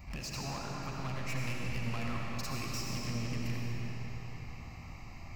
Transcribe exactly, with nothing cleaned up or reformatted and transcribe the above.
It's Tor with minor training and minor tweaks you can make it through.